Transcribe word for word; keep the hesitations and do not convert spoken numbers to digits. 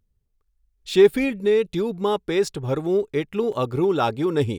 શૅફિલ્ડને ટ્યૂબમાં paste ભરવું એટલું અઘરું લાગ્યું નહીં.